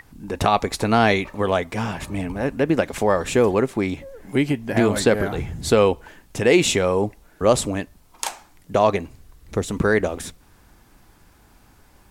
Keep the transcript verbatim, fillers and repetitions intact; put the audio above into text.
the topics tonight, we're like, gosh, man, that'd be like a four-hour show. What if we we could do them separately? Yeah. So today's show, Russ went dogging for some prairie dogs.